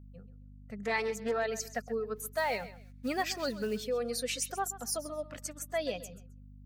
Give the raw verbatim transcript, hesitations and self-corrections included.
Когда они сбивались в такую вот стаю, не нашлось бы на Хионе существа, способного противостоять им.